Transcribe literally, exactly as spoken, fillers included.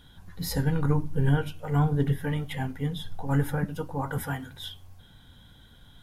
The seven group winners, along with the defending champions, qualified to the quarter-finals.